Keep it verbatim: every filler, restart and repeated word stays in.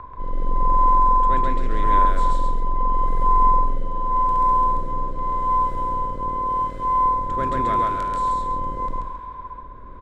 twenty-three hertz. twenty-one hertz.